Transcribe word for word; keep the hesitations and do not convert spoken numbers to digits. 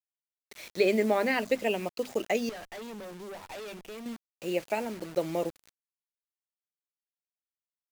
لإن المعاناة على فكرة لمّا بتدخل أي أي موضوع أيًا كان هي فعلًا بتدمّره.